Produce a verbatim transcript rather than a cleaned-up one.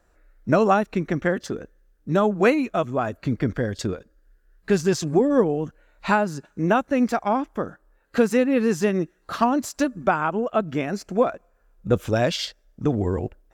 No life can compare to it. No way of life can compare to it. Because this world has nothing to offer. Because it is in constant battle against what? The flesh, the world,